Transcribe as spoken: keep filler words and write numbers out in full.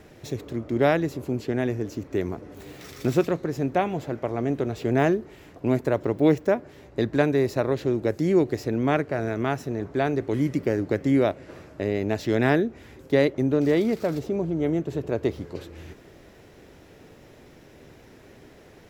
estructurales y funcionales del sistema. Nosotros presentamos al Parlamento Nacional nuestra propuesta, el Plan de Desarrollo Educativo, que se enmarca además en el Plan de Política Educativa eh, Nacional, que hay, en donde ahí establecimos lineamientos estratégicos.